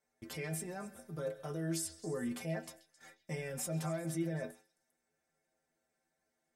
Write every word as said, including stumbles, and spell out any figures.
you can see them, but others where you can't. And sometimes even at